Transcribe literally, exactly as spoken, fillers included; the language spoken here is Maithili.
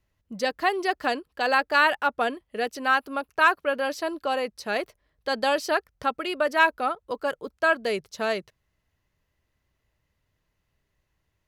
जखन जखन कलाकार अपन रचनात्मकताक प्रदर्शन करैत छथि तँ दर्शक थपड़ी बजा कऽ ओकर उत्तर दैत छथि।